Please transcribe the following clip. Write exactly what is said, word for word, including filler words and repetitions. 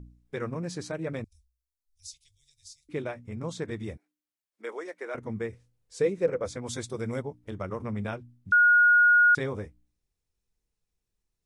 Pero no necesariamente. Así que voy a decir que la E no se ve bien. Me voy a quedar con B. C y D. Repasemos esto de nuevo. El valor nominal C o D.